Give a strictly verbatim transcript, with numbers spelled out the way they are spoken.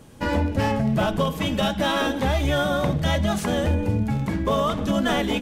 Bakofinga kangayo kajose, botunali